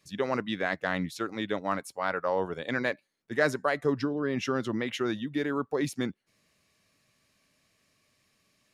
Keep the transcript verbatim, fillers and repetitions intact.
You don't want to be that guy, and you certainly don't want it splattered all over the internet. The guys at Brightco Jewelry Insurance will make sure that you get a replacement